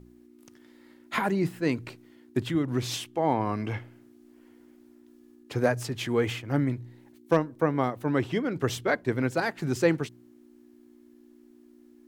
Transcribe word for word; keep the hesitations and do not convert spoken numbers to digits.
How do you think that you would respond to that situation? I mean, from from a, from a human perspective, and it's actually the same perspective.